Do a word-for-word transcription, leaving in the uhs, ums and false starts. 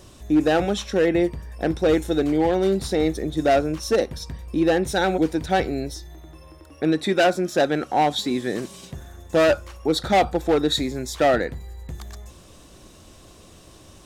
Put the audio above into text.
He then was traded and played for the New Orleans Saints in two thousand six. He then signed with the Titans in the two thousand seven offseason, but was cut before the season started.